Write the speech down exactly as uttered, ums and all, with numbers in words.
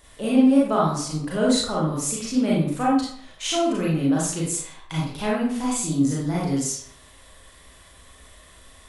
Enemy advanced in close column of sixty men in front, shouldering their muskets and carrying fascines and ladders.